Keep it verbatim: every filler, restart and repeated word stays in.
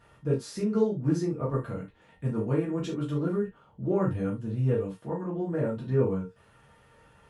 That single whizzing uppercut, and the way in which it was delivered, warned him that he had a formidable man to deal with.